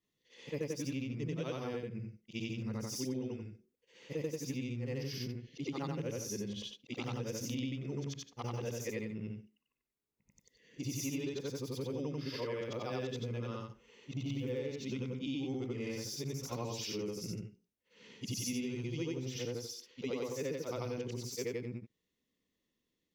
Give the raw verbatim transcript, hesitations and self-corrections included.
Es ging in allen gegen Nationen. Es ging Menschen, die anders sind, die anders lieben und anders kennen. Die Seele zur Zerstreuung steuert alte Männer, die die Welt ihrem Ego gemäß ins Chaos stürzen. Die Seele Regierungschefs, die aus Selbsterhaltungszwecken